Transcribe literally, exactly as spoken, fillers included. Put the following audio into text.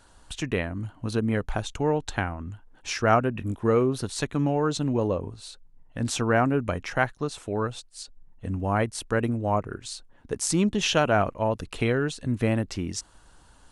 Amsterdam was a mere pastoral town, shrouded in groves of sycamores and willows, and surrounded by trackless forests and wide-spreading waters that seemed to shut out all the cares and vanities